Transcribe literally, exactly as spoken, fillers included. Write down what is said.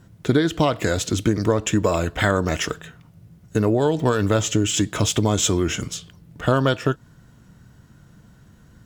Today's podcast is being brought to you by Parametric. In a world where investors seek customized solutions, Parametric